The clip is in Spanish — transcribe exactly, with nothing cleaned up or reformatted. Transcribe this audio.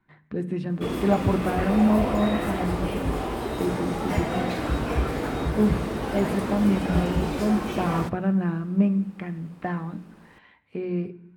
PlayStation dos, que la portada era un modo Uf, ese también no me contaba para nada, me encantaba. Eh,